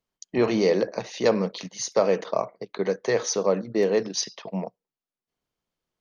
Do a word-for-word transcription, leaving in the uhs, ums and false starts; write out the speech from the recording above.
Uriel affirme qu'il disparaîtra et que la Terre sera libérée de ses tourments.